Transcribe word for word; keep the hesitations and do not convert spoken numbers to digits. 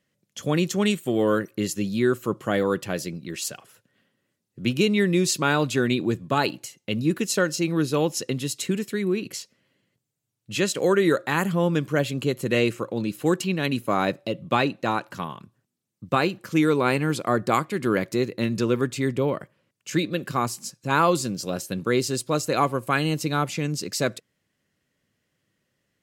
twenty twenty-four is the year for prioritizing yourself. Begin your new smile journey with Byte, and you could start seeing results in just two to three weeks. Just order your at-home impression kit today for only fourteen ninety-five at byte dot com. Byte clear liners are doctor-directed and delivered to your door. Treatment costs thousands less than braces, plus they offer financing options, except